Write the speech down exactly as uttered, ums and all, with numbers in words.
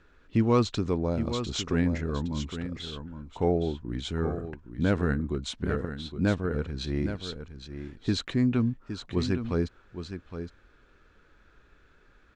He was to the last was a stranger last amongst, stranger us, amongst cold, us, reserved, cold, reserved, never in good spirits, never, in good never, spirits, at, his ease. never at his ease. His kingdom, his kingdom was a place, was a place